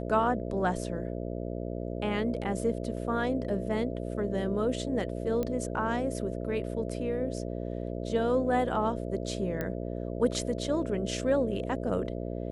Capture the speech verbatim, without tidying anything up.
God bless her. And, as if to find a vent for the emotion that filled his eyes with grateful tears, Joe led off the cheer, which the children shrilly echoed,